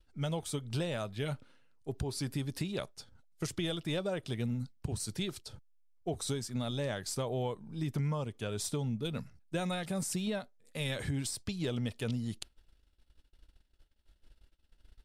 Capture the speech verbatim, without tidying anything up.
men också glädje och positivitet. För spelet är verkligen positivt, också i sina lägsta och lite mörkare stunder. Det enda jag kan se är hur spelmekanik